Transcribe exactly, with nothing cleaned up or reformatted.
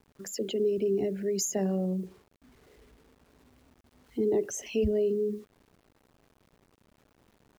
oxygenating every cell, and exhaling